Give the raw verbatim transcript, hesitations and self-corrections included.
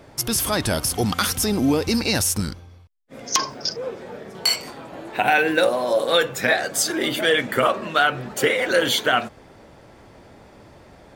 Bis freitags um achtzehn Uhr im Ersten. Hallo und herzlich willkommen am Telestamm.